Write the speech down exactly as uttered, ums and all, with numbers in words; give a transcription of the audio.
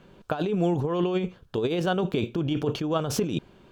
কালি মোৰ ঘৰলৈ তয়ে জানো কেকটো দি পঠিওৱা নাছিলি